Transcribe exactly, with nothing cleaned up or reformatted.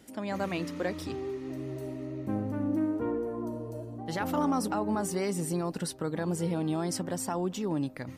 estão em andamento por aqui. Já falamos algumas vezes em outros programas e reuniões sobre a saúde única.